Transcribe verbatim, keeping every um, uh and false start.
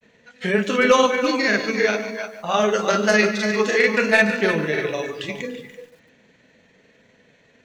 फिर तो लॉक खुल गया खुल गया और बंदा एक चीज को एक कंटेंट पे हो गया लॉक, ठीक है।